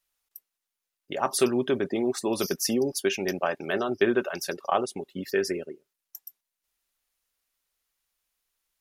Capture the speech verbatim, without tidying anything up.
Die absolute, bedingungslose Beziehung zwischen den beiden Männern bildet ein zentrales Motiv der Serie.